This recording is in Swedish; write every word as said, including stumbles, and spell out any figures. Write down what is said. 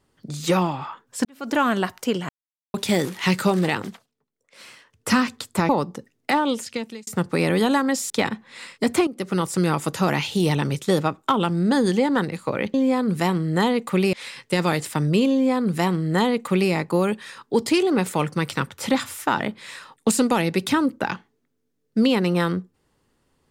Ja. Så du får dra en lapp till här. Okej, här kommer den. Tack, tack podd. Älskar att lyssna på er och jag lär mig ska. Jag tänkte på något som jag har fått höra hela mitt liv av alla möjliga människor. Familjen, vänner, kollegor. Det har varit familjen, vänner, kollegor och till och med folk man knappt träffar och som bara är bekanta. Meningen,